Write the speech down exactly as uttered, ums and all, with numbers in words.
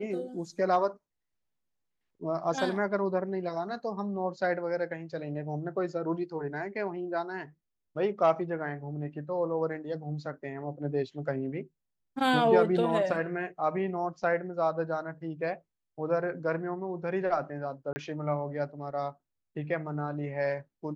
तो उसके अलावा असल में हाँ, अगर उधर नहीं लगाना तो हम नॉर्थ साइड वगैरह कहीं चलेंगे घूमने, कोई जरूरी थोड़ी ना है कि वहीं जाना है। भाई काफी जगह है घूमने की, तो ऑल ओवर इंडिया घूम सकते हैं हम अपने देश में कहीं भी। हाँ क्योंकि वो अभी तो है। नॉर्थ साइड में अभी नॉर्थ साइड में ज्यादा जाना ठीक है। उधर गर्मियों में उधर ही जाते हैं ज्यादातर, शिमला हो गया तुम्हारा, ठीक है, मनाली है, कुल